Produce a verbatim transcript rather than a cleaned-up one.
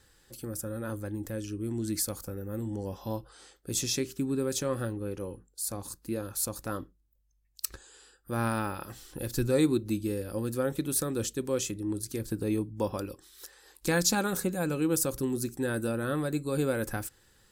که مثلا اولین تجربه موزیک ساختن من اون موقع‌ها به چه شکلی بوده و چه آهنگایی رو ساختی ساختم و ابتدایی بود دیگه. امیدوارم که دوستان داشته باشید این موزیک ابتدایی و باحالو. گرچه الان خیلی علاقه به ساخت موزیک ندارم ولی گاهی برای تف